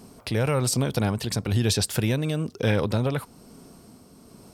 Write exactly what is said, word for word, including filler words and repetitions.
rörelserna utan även till exempel Hyresgästföreningen och den relationen